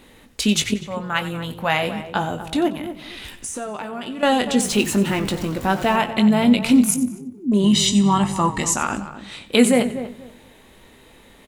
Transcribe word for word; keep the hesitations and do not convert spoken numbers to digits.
teach people my unique way of doing it. So I want you to just take some time to think about that, and then consider the niche you want to focus on. Is it